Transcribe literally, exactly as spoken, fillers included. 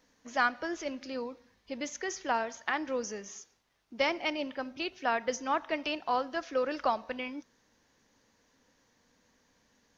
Examples include hibiscus flowers and roses. Then an incomplete flower does not contain all the floral components